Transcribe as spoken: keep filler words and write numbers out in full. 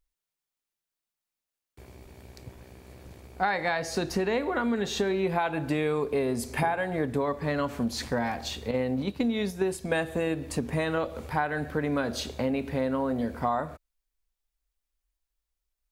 Alright guys, so today what I'm going to show you how to do is pattern your door panel from scratch, and you can use this method to panel, pattern pretty much any panel in your car.